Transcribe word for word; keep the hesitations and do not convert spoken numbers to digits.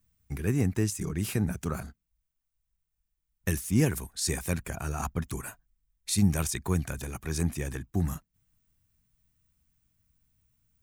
Ingredientes de origen natural. El ciervo se acerca a la apertura, sin darse cuenta de la presencia del puma.